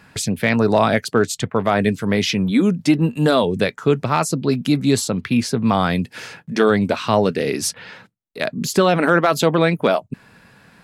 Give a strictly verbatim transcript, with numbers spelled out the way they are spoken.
and family law experts to provide information you didn't know that could possibly give you some peace of mind during the holidays. Still haven't heard about SoberLink? Well,